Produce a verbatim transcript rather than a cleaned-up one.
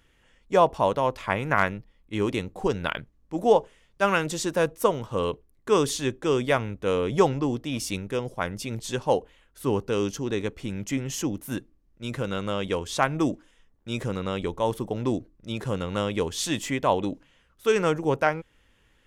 要跑到台南也有点困难。不过当然这是在综合各式各样的用路地形跟环境之后所得出的一个平均数字。你可能呢有山路，你可能呢有高速公路，你可能呢有市区道路。所以呢，如果单